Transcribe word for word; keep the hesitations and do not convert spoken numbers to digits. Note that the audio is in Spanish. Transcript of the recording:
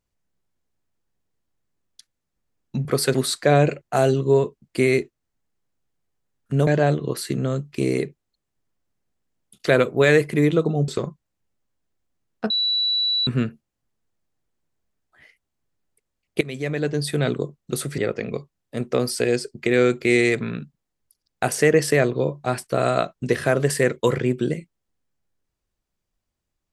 Un proceso de buscar algo que no era algo, sino que, claro, voy a describirlo como un proceso. Ujú. Que me llame la atención algo, lo suficiente ya lo tengo. Entonces, creo que mm, hacer ese algo hasta dejar de ser horrible